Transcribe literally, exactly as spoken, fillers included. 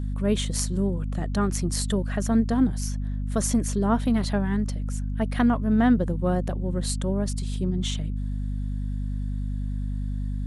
Gracious Lord, that dancing stork has undone us, for since laughing at her antics, I cannot remember the word that will restore us to human shape.